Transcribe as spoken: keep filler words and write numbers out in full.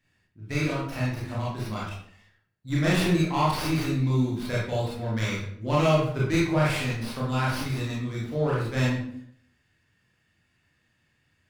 They don't tend to come up as much. You mentioned the off-season moves that Baltimore made. One of the big questions from last season and moving forward has been